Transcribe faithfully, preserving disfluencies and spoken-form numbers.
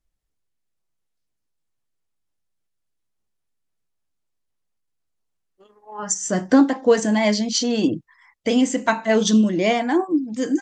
Nossa, tanta coisa, né? A gente tem esse papel de mulher, não,